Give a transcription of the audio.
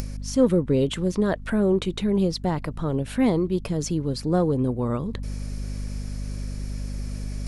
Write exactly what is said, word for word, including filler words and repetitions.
Silverbridge was not prone to turn his back upon a friend because he was low in the world.